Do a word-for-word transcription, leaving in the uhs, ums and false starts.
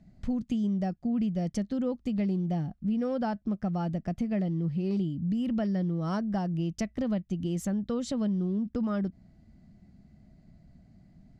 ಸ್ಫೂರ್ತಿಯಿಂದ ಕೂಡಿದ ಚತುರೋಕ್ತಿಗಳಿಂದ ವಿನೋದಾತ್ಮಕವಾದ ಕಥೆಗಳನ್ನು ಹೇಳಿ ಬೀರ್ಬಲ್ಲನು ಆಗಾಗ್ಗೆ ಚಕ್ರವರ್ತಿಗೆ ಸಂತೋಷವನ್ನು ಉಂಟುಮಾಡು